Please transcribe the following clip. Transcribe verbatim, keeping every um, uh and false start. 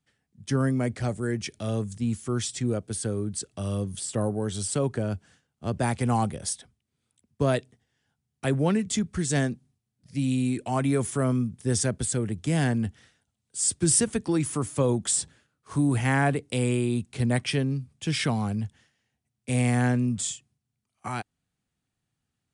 during my coverage of the first two episodes of Star Wars Ahsoka uh, back in August. But I wanted to present the audio from this episode again, specifically for folks who had a connection to Sean, and I,